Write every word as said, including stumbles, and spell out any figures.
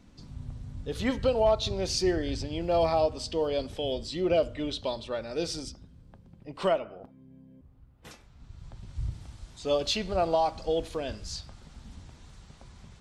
If you've been watching this series and you know how the story unfolds, you would have goosebumps right now. This is incredible. So, achievement unlocked, old friends.